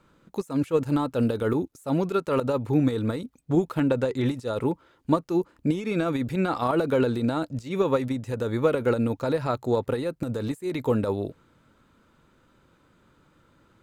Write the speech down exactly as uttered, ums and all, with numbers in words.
ನಾಲ್ಕು ಸಂಶೋಧನಾ ತಂಡಗಳು ಸಮುದ್ರತಳದ ಭೂಮೇಲ್ಮೈ, ಭೂಖಂಡದ ಇಳಿಜಾರು ಮತ್ತು ನೀರಿನ ವಿಭಿನ್ನ ಆಳಗಳಲ್ಲಿನ ಜೀವವೈವಿಧ್ಯದ ವಿವರಗಳನ್ನು ಕಲೆಹಾಕುವ ಪ್ರಯತ್ನದಲ್ಲಿ ಸೇರಿಕೊಂಡವು.